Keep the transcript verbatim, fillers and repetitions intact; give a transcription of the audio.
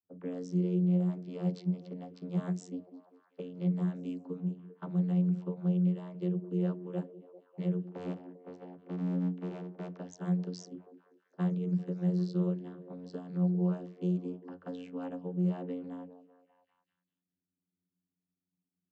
Brazil eine erangi ya kinekye na kinyaatsi, eine enamba ikumi hamwe na yunifomu eine erangi erikwiragura n'erikwera omupiira gukwetwa Santos kandi yunifomu ezi zoona omuzaani ogu wafiire akazijwaraho obu yabaire nazaana.